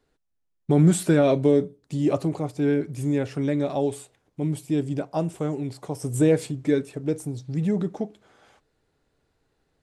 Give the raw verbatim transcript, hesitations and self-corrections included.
Man müsste ja aber die Atomkraftwerke, die sind ja schon länger aus. Man müsste ja wieder anfeuern und es kostet sehr viel Geld. Ich habe letztens ein Video geguckt.